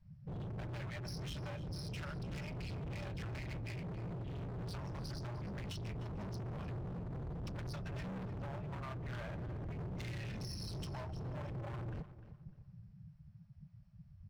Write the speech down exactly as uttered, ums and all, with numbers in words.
And we have a solution that is turned pink and remaining pink. So it looks as though we reached the equivalence of one. And so the negative volume on your end is twelve point one.